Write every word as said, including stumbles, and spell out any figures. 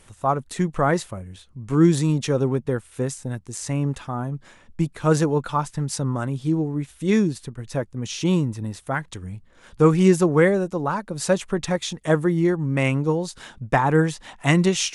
The thought of two prize-fighters bruising each other with their fists, and at the same time, because it will cost him some money, he will refuse to protect the machines in his factory, though he is aware that the lack of such protection every year mangles, batters, and destroys